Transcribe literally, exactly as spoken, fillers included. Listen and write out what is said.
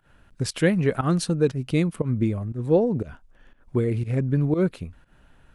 The stranger answered that he came from beyond the Volga, where he had been working.